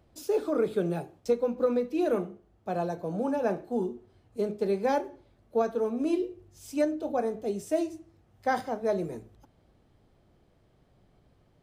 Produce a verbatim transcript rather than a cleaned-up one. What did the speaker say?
El Consejo Regional se comprometieron para la comuna de Ancud entregar cuatro mil ciento cuarenta y seis cajas de alimentos.